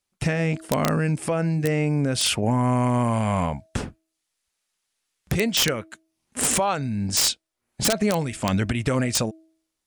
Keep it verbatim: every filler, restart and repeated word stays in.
Tank foreign funding the swamp. Pinchuk funds. He's not the only funder, but he donates a